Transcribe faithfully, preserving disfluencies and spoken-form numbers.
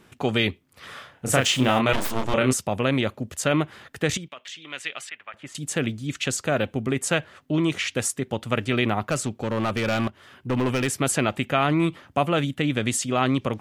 Kovy. Začínáme rozhovorem s Pavlem Jakubcem, kteří patří mezi asi dva tisíce lidí v České republice, u nichž testy potvrdili nákazu koronavirem. Domluvili jsme se na tykání. Pavle, vítej ve vysílání programu